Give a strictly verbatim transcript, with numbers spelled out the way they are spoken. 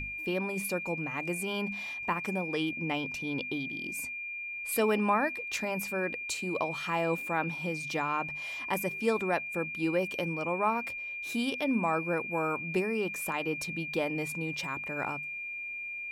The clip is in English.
Family Circle magazine back in the late nineteen eighties. So when Mark transferred to Ohio from his job as a field rep for Buick in Little Rock, he and Margaret were very excited to begin this new chapter of